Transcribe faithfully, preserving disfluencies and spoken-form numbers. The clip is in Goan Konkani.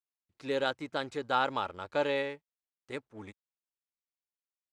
इतले रातीं तांचें दार मारनाका रे. ते पुलीस